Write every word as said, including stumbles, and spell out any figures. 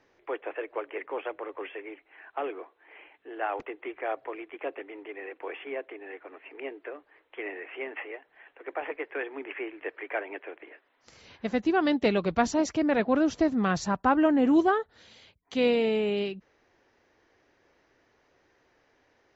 puesto a hacer cualquier cosa por conseguir algo. La auténtica política también tiene de poesía, tiene de conocimiento, tiene de ciencia. Lo que pasa es que esto es muy difícil de explicar en estos días. Efectivamente, lo que pasa es que me recuerda usted más a Pablo Neruda que...